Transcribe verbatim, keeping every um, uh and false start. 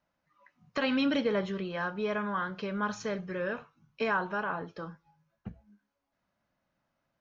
Tra i membri della giuria vi erano anche Marcel Breuer e Alvar Aalto.